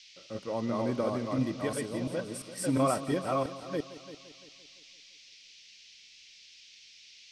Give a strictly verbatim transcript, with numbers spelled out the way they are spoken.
Un peu, on, on est dans une, une des pires séries, sinon la pire. Alors,